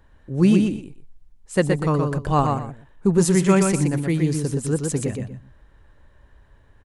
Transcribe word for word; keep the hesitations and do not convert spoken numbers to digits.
"We," said Niccolò Caparra, who was rejoicing in the free use of his lips again.